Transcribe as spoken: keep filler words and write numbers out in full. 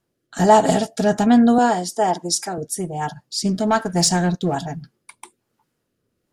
Halaber, tratamendua ez da erdizka utzi behar, sintomak desagertu arren.